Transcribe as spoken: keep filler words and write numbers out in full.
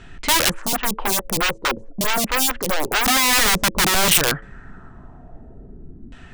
Two essential characteristics when drafting an ordinary ethical measure.